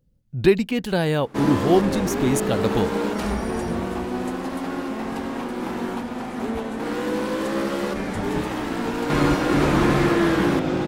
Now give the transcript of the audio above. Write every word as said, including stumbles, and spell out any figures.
dedicated ആയ ഒരു home gym space കണ്ടപ്പോ